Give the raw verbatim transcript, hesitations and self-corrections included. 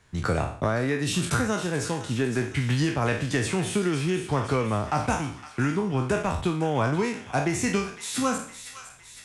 Nicolas. Ouais, il y a des chiffres très intéressants qui viennent d'être publiés par l'application se loger point com. À Paris, le nombre d'appartements à louer a baissé de soixante